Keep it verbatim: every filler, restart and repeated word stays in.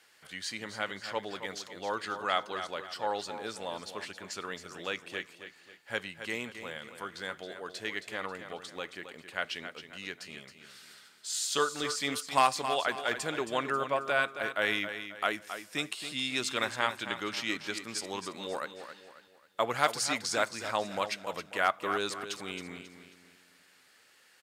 Do you see him having trouble against larger grapplers like Charles and Islam, especially considering his leg kick heavy game plan? For example, Ortega countering Volk's leg kick and catching a guillotine. Certainly seems possible. I, I tend to wonder about that. I, I, I think he is going to have to negotiate distance a little bit more. I, I would have to see exactly how much of a gap there is between